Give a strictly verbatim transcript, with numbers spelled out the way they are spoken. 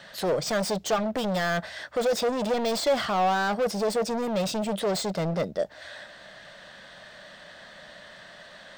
做，像是装病啊，或者说前几天没睡好啊，或直接说今天没兴趣做事等等的。